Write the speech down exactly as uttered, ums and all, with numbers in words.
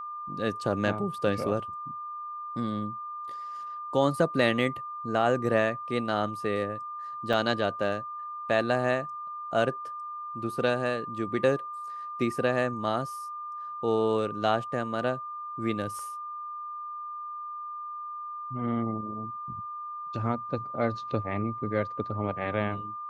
अच्छा मैं हाँ पूछता हूँ इस पूछो। बार। हम्म कौन सा प्लेनेट लाल ग्रह के नाम से है जाना जाता है? पहला है अर्थ, दूसरा है जुपिटर, तीसरा है मार्स, और लास्ट है हमारा विनस। हम्म जहाँ तक अर्थ तो है नहीं, क्योंकि अर्थ पे तो हम रह रहे हैं। हम्म